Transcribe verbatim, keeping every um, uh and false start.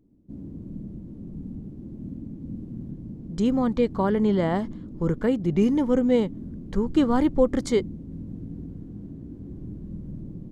டிமான்டே காலனில ஒரு கை திடீர்னு வருமே, தூக்கி வாரி போட்டுருச்சு.